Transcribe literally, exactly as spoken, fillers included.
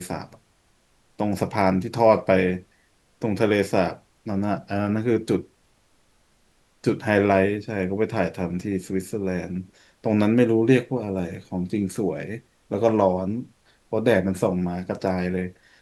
สาบตรงสะพานที่ทอดไปตรงทะเลสาบนั่นนะอันนั้นคือจุดจุดไฮไลท์ใช่ก็ไปถ่ายทำที่สวิตเซอร์แลนด์ตรงนั้นไม่รู้เรียกว่าอะไรของจริงสวยแล้วก็ร้อนเพราะแดดมันส่องมากระจายเลย